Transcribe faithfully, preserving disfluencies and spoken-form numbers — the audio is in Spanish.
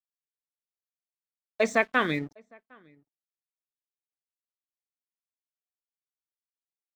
Exactamente, exactamente.